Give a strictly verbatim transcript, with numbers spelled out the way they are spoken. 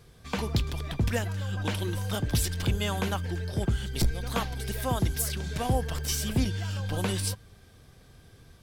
Qui porte plainte, contre notre frein pour s'exprimer en arc au gros. Mais c'est notre train pour se défendre, et si on part au parti civil, pour nous aussi.